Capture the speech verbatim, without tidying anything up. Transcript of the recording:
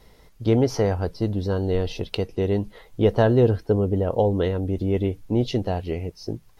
Gemi seyahati düzenleyen şirketlerin yeterli rıhtımı bile olmayan bir yeri niçin tercih etsin?